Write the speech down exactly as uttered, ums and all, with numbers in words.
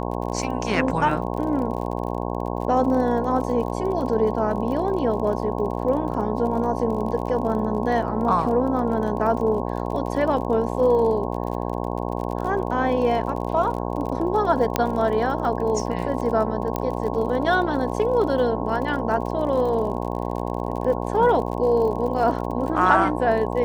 신기해 보여. 딱, 음. 나는 아직 친구들이 다 미혼이어가지고 그런 감정은 아직 못 느껴봤는데 아마 어. 결혼하면은 나도 어 제가 벌써 한 아이의 아빠? 엄마가 됐단 말이야 하고 그치. 격세지 가면 느낄지도. 왜냐하면은 친구들은 마냥 나처럼 그 철없고 뭔가 무슨 아. 말인지 알지?